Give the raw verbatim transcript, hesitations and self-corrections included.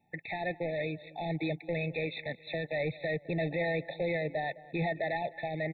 categories on the employee engagement survey. So, you know, very clear that you had that outcome. And